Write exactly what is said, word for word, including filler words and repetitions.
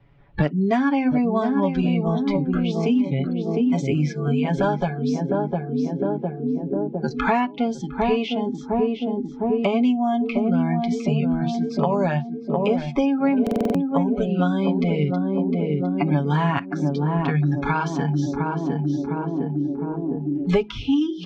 but not everyone will be able to perceive it as easily as others. With practice and patience, anyone can learn to see a person's aura if they remain open-minded and relaxed during the process. The key